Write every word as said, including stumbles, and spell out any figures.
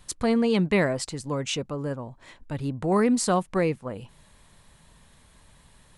This plainly embarrassed his lordship a little, but he bore himself bravely.